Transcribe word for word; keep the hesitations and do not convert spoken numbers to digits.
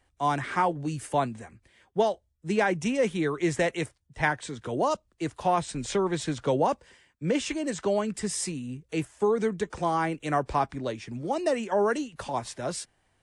on how we fund them. Well, the idea here is that if taxes go up, if costs and services go up, Michigan is going to see a further decline in our population, one that already cost us